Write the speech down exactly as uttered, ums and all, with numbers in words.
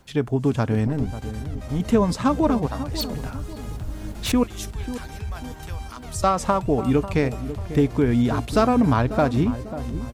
실의 보도 자료에는 이태원 사고라고 나와 있습니다. 시월 이십구일 당일만 이태원 압사 사고 이렇게 돼 있고요. 이 압사라는 말까지